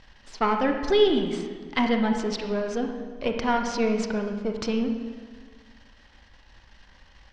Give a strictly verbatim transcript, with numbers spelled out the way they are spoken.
"Father, please," added my sister Rosa, a tall, serious girl of fifteen.